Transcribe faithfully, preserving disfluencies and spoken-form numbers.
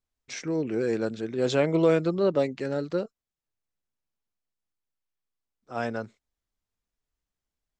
Güçlü oluyor, eğlenceli. Ya jungle oynadığımda da ben genelde aynen.